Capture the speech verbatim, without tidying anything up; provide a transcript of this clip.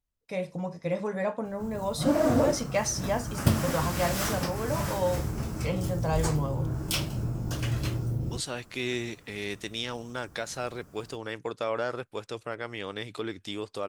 Que es como que querés volver a poner un negocio, ¿me puedes decir qué hacías y si te vas a quedar en ese rubro o quieres intentar algo nuevo? Vos sabés que eh, tenía una casa de repuestos, una importadora de repuestos para camiones y colectivos toda